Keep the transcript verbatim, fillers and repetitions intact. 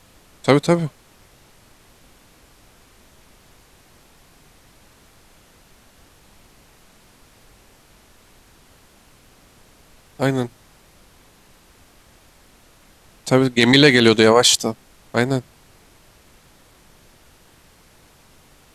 Tabii tabii. Aynen. Tabii gemiyle geliyordu yavaşta. Aynen.